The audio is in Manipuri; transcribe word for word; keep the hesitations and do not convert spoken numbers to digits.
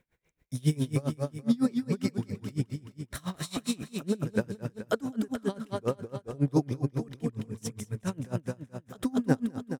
ꯌꯦꯡꯕ ꯃꯤꯑꯣꯏ ꯑꯃꯒꯤ ꯑꯣꯏꯅꯗꯤ ꯊꯥ ꯑꯁꯤꯒꯤ ꯑꯉꯟꯕꯗ ꯑꯗꯣꯝꯅ ꯊꯥꯈꯤꯕ ꯍꯣꯡꯗꯣꯛ ꯍꯣꯡꯗꯣꯛꯈꯤꯕ ꯑꯁꯤꯒꯤ ꯃꯇꯥꯡꯗ ꯑꯗꯣꯝꯅ